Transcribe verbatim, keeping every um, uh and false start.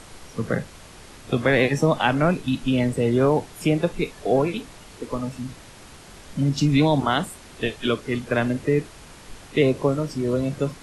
Súper, súper eso, Arnold, y, y en serio siento que hoy te conocí muchísimo más de lo que literalmente te he conocido en estos